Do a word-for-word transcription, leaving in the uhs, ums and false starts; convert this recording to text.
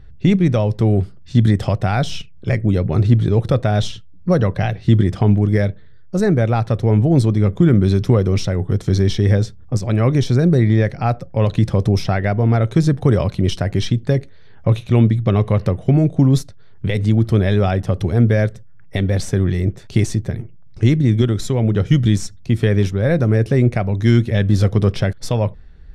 Hibrid autó, hibrid hatás, legújabban hibrid oktatás, vagy akár hibrid hamburger, az ember láthatóan vonzódik a különböző tulajdonságok ötvözéséhez. Az anyag és az emberi lélek átalakíthatóságában már a középkori alkimisták is hittek, akik lombikban akartak homunculuszt, vegyi úton előállítható embert, emberszerű lényt készíteni. A hibrid görög szó amúgy a hübrisz kifejezésből ered, amelyet leginkább a gőg, elbizakodottság szavak